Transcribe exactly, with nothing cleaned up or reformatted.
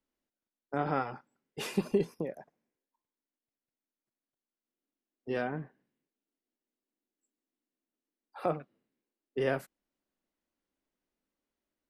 Uh-huh. Yeah. Yeah. Oh, yeah.